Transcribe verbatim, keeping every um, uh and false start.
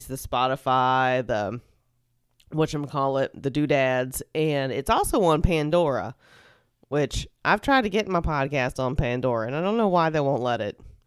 the Spotify, the whatchamacallit, the doodads, and it's also on Pandora, which I've tried to get my podcast on Pandora, and I don't know why they won't let it.